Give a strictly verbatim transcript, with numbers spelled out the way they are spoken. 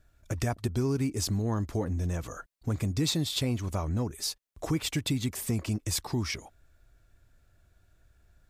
Adaptability is more important than ever. When conditions change without notice, quick strategic thinking is crucial.